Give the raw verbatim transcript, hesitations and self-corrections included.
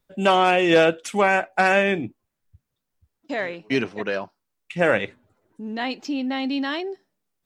Shania Twain. Carrie. Beautiful, Dale. Carrie. nineteen ninety-nine?